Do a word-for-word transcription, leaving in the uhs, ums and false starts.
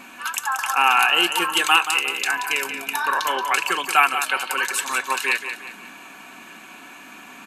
a Eiken Diamà, e anche un crono parecchio lontano rispetto a quelle che sono le proprie